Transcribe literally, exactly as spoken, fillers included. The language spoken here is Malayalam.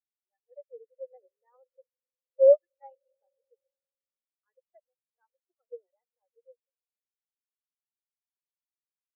ഞങ്ങളുടെ തെരുവിലുള്ള എല്ലാവർക്കും കോവിഡ് നയൻറ്റീൻ വന്നിട്ടുണ്ട്. അടുത്തത് നമുക്കും അത് വരാൻ സാധ്യതയുണ്ട്.